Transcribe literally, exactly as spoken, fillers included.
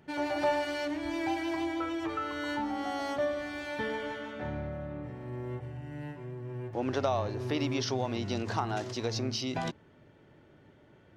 我们知道菲律宾书我们已经看了几个星期。